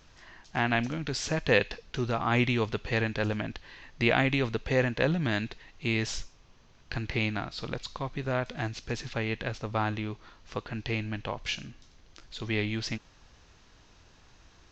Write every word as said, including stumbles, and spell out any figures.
and I'm going to set it to the I D of the parent element. The I D of the parent element is container. So let's copy that and specify it as the value for containment option. So we are using